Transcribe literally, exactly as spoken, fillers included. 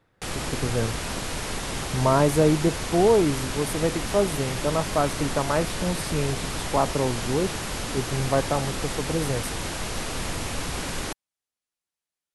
que eu tô vendo. Mas aí depois você vai ter que fazer. Então na fase que ele tá mais consciente dos quatro aos oito, ele não vai estar muito com a sua presença.